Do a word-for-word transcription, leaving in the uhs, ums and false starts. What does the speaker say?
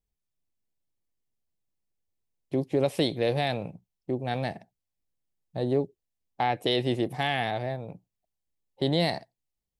ยุคจูราสสิกเลยเพื่อนยุคนั้นน่ะอายุ อาร์ เจ สี่สิบห้าเพื่อนทีเนี้ย